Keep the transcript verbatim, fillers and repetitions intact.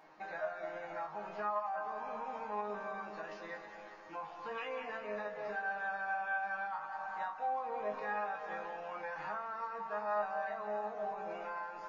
كأنهم جراد منتشر مهطعين إلى الداع يقول الكافرون هذا يوم عسر